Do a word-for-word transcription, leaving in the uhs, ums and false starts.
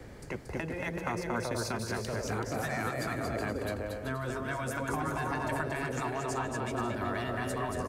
Depending on customers, sometimes there was there was the car that had different badges on one side than the other, and that's what I was